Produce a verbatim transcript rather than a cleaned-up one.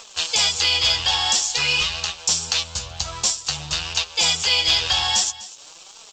Dancing in the street.